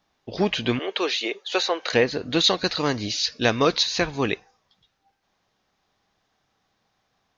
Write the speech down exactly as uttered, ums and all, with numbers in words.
Route de Montaugier, soixante-treize, deux cent quatre-vingt-dix La Motte-Servolex